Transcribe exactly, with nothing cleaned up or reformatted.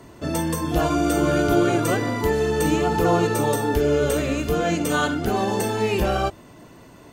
Lòng tôi tôi vẫn tiếp nối cuộc đời với ngàn nỗi đau.